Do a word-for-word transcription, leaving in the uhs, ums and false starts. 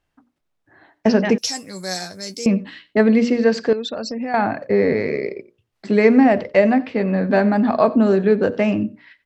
Altså, ja. Det kan jo være, være ideen. Jeg vil lige sige, der skrives også her, øh, glemme at anerkende, hvad man har opnået i løbet af dagen.